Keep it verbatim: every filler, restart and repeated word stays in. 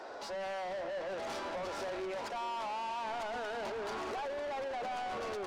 por seguir estar. La, la, la, la.